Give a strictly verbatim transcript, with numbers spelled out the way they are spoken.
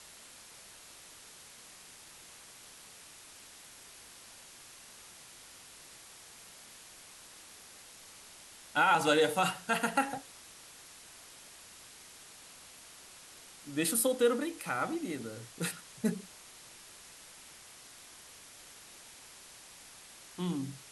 Ah, as orelhas. fa- Deixa o solteiro brincar, menina. Hum.